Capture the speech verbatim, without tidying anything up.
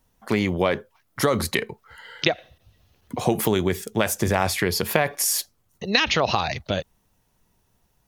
exactly what drugs do. Yep. Hopefully with less disastrous effects. Natural high, but